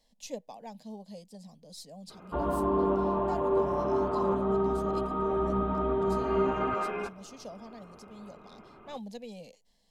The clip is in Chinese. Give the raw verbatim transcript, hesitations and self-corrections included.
确保让客户可以正常的使用产品跟服务。那如果、呃、客户会问到说，哎，我们就是有什么什么需求的话，那你们这边有吗？那我们这边也